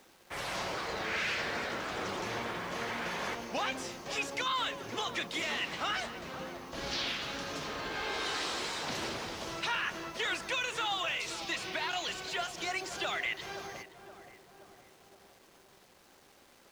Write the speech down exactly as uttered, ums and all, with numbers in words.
What? He's gone! Look again, huh? Ha! You're as good as always! This battle is just getting started.